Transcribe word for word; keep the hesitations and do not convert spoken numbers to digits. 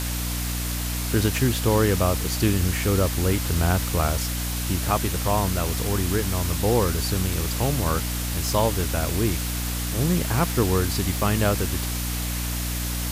There's a true story about the student who showed up late to math class. He copied the problem that was already written on the board, assuming it was homework, and solved it that week. Only afterwards did he find out that the